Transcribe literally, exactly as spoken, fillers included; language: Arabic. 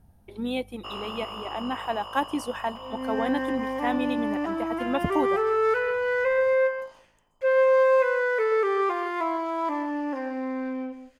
علمية إلي هي أن حلقات زحل مكونة بالكامل من الأمتعة المفقودة.